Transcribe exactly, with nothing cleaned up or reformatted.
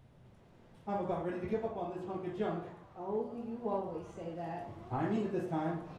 I'm about ready to give up on this hunk of junk. Oh, you always say that. I mean it this time.